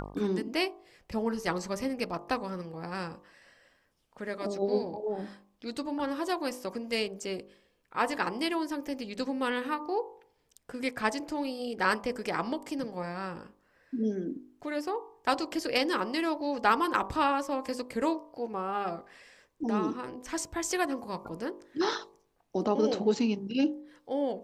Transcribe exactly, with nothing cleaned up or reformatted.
갔는데 음. 병원에서 양수가 새는 게 맞다고 하는 거야. 그래가지고 오. 유두분만을 하자고 했어. 근데 이제 아직 안 내려온 상태인데 유두분만을 하고 그게 가진통이 나한테 그게 안 먹히는 거야. 음. 그래서 나도 계속 애는 안 내려고 나만 아파서 계속 괴롭고 막 나 음. 한 사십팔 시간 한 것 같거든? 어, 나보다 더 어, 고생했네? 어.